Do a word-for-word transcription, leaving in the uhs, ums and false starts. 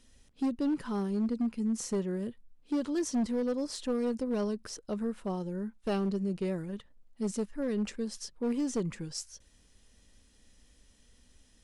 He had been kind and considerate. He had listened to her little story of the relics of her father found in the garret, as if her interests were his interests.